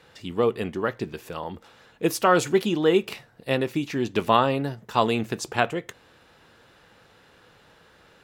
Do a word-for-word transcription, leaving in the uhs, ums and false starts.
He wrote and directed the film. It stars Ricki Lake, and it features Divine, Colleen Fitzpatrick,